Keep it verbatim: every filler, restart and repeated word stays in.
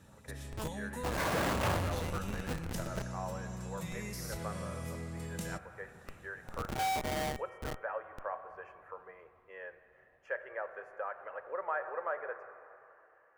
petition here to developers maybe just got out of college, or maybe even if I'm a, a seasoned application security person, what's the value proposition for me in checking out this document? Like, what am I, what am I going to